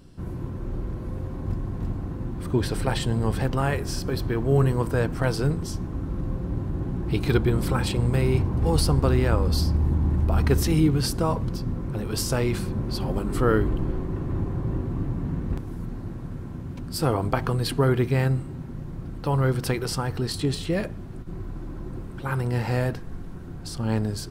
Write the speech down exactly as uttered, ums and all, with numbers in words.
Of course, the flashing of headlights is supposed to be a warning of their presence. He could have been flashing me or somebody else, but I could see he was stopped and it was safe, so I went through. So I'm back on this road again. Don't want to overtake the cyclist just yet. Planning ahead. Sign is